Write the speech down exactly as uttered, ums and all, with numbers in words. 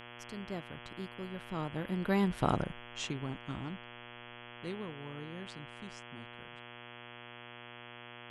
must endeavor to equal your father and grandfather," she went on. "They were warriors and feast makers.